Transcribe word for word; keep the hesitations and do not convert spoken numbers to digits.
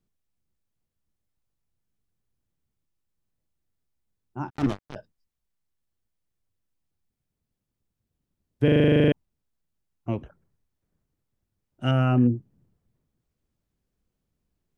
I'm upset. Very okay. Um,